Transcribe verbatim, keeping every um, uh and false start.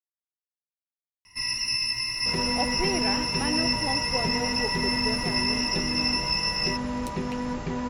Opira mane okwong kode owuok e gwenge ang'wen e Kenya.